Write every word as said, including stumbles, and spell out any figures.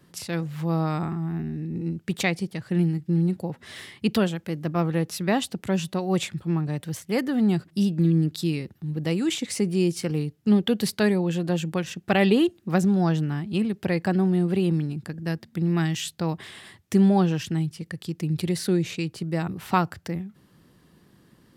в печати тех или иных дневников. И тоже опять добавлю от себя, что прожито очень помогает в исследованиях, и дневники выдающихся деятелей. Ну, тут история уже даже больше про лень, возможно, или про экономию времени, когда ты понимаешь, что ты можешь найти какие-то интересующие тебя факты